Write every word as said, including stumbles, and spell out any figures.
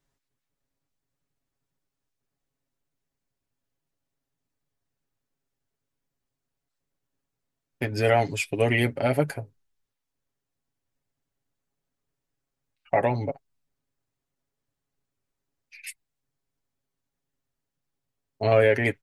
يتزرع مش خضار يبقى فاكهة. حرام بقى. اه يا ريت.